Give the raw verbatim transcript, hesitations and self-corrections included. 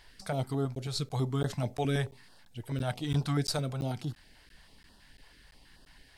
Jakoby, protože se pohybuješ na poli, řekněme, nějaký intuice nebo nějakých